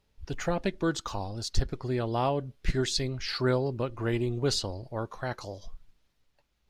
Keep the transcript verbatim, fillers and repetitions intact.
The tropic bird's call is typically a loud, piercing, shrill but grating whistle or crackle.